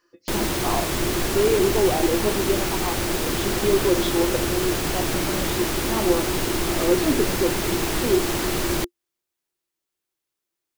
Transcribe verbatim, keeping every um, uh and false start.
上高，所以如果我要留在这边的话，我是接或者是我本身一直在做的事情，那我呃政府工作不是